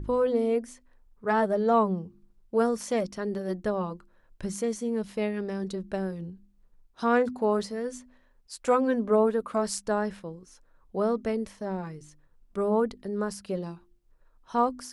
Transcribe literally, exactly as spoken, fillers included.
Forelegs rather long, well set under the dog, possessing a fair amount of bone. Hindquarters strong and broad across stifles, well bent thighs, broad and muscular. Hocks